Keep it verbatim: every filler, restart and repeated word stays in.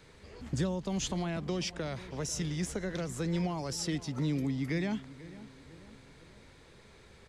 Дело в том, что моя дочка Василиса как раз занималась все эти дни у Игоря.